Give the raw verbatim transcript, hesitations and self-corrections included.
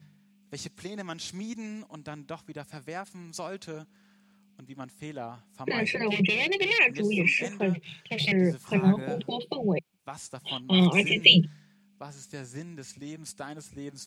welche Pläne man schmieden und dann doch wieder verwerfen sollte und wie man Fehler vermeidet. Und jetzt zum Ende diese Frage, was davon macht Sinn? Was ist der Sinn des Lebens, deines Lebens?